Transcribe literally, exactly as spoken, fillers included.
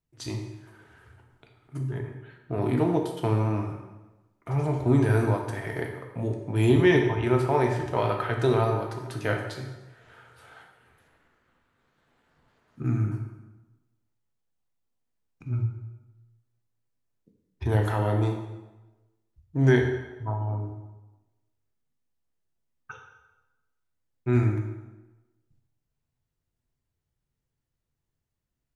그치? 근데 뭐 이런 것도 좀 항상 고민되는 것 같아. 뭐 매일매일 막 이런 상황이 있을 때마다 갈등을 하는 것 같아. 어떻게 할지. 음, 음. 그냥 가만히. 근데 어, 음,